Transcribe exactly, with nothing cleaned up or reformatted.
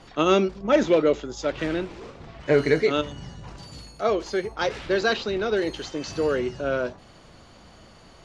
Um, might as well go for the suck cannon. Okay, okay. Uh, oh, so I, there's actually another interesting story. Uh,